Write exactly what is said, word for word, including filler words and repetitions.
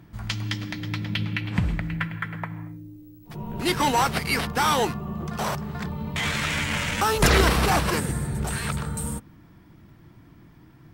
Nikolaj is down! Find the assassin!